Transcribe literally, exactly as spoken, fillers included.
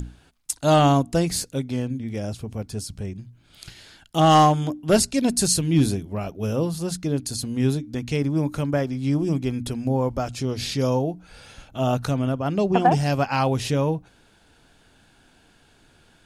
Uh, thanks again, you guys, for participating. Um, let's get into some music, Rockwells. Let's get into some music. Then, Katie, we're going to come back to you. We're going to get into more about your show uh, coming up. I know we okay. only have an hour show.